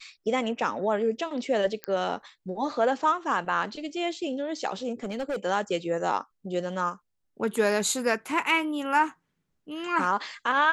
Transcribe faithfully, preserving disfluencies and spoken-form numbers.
一旦你掌握了就是正确的这个磨合的方法吧，这个这些事情就是小事情，肯定都可以得到解决的，你觉得呢？我觉得是的，太爱你了。嗯，好啊，